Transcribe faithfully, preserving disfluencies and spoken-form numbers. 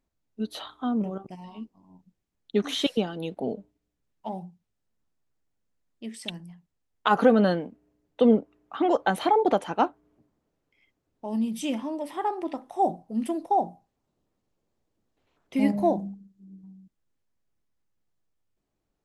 이거 참 어렵다. 어렵네. 어, 육식이 아니고. 어, 육식 아니야. 아, 그러면은 좀 한국, 아, 사람보다 작아? 아니지, 한국 사람보다 커. 엄청 커. 되게 어, 커.